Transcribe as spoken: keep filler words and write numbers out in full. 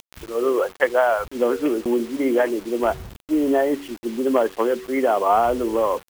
ကျွန်တော်တို့အထက်ကပြည်တော်စုကိုကြီးတွေကကနေပြီးတော့မှဒီနိုင်စီပြီးတော့မှဆောင်ရွက်ပေးတာပါလို့တော့